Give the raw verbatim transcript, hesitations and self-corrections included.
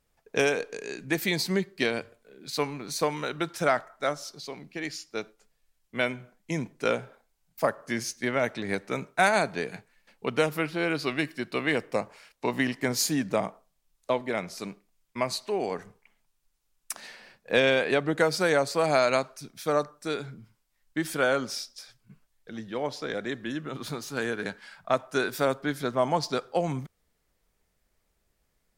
Eh, det finns mycket som, som betraktas som kristet, men inte faktiskt i verkligheten är det. Och därför är det så viktigt att veta på vilken sida av gränsen man står. Eh, jag brukar säga så här att för att eh, bli frälst, eller jag säger det, är Bibeln som säger det, att eh, för att bli frälst man måste om